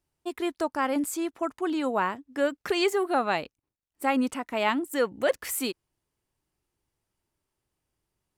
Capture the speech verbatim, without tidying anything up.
आंनि क्रिप्ट'कारेन्सि पर्टफ'लिय'आ गोख्रैयै जौगाबाय, जायनि थाखाय आं जोबोद खुसि।